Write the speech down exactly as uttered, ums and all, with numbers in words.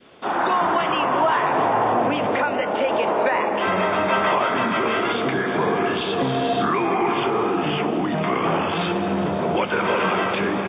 Go Wendy Black! We've come to take it back! Underescapers, losers, weepers, whatever it takes.